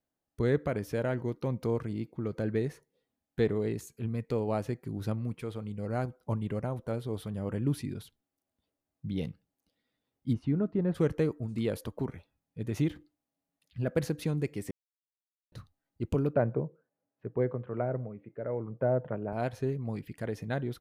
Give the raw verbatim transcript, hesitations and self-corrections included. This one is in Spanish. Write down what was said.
Puede parecer algo tonto o ridículo tal vez, pero es el método base que usan muchos onironautas o soñadores lúcidos. Bien, y si uno tiene suerte, un día esto ocurre, es decir, la percepción de que se y por lo tanto se puede controlar, modificar a voluntad, trasladarse, modificar escenarios,